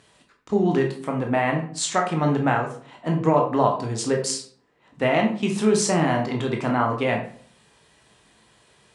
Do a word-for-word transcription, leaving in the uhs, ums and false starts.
pulled it from the man, struck him on the mouth, and brought blood to his lips. Then he threw sand into the canal again.